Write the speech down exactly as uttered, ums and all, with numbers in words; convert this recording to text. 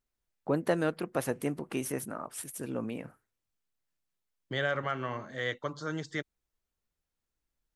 Cuéntame otro pasatiempo que dices, no, pues esto es lo mío. Mira, hermano, eh, ¿cuántos años tienes?